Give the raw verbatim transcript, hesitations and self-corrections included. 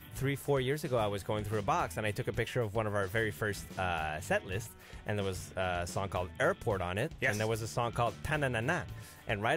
three, four years ago, I was going through a box and I took a picture of one of our very first uh, set lists, and there was a song called Airport on it, yes. and there was a song called Ta-Na-Na-Na. And right